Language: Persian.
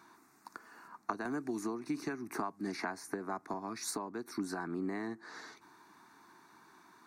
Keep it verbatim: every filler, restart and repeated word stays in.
آدم بزرگی که رو تاب نشسته و پاهاش ثابت رو زمینه